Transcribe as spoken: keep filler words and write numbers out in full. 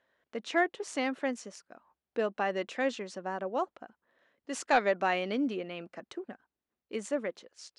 The Church of San Francisco, built by the treasures of Atahualpa, discovered by an Indian named Catuna, is the richest.